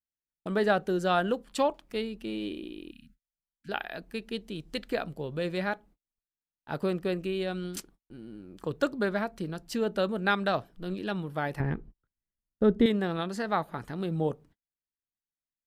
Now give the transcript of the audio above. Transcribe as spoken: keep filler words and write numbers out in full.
Còn bây giờ từ giờ lúc chốt cái cái lại cái cái tỷ tiết kiệm của bê vê hát, à quên quên cái um, cổ tức bê vê hát thì nó chưa tới một năm đâu, tôi nghĩ là một vài tháng. Tôi tin là nó sẽ vào khoảng tháng mười một.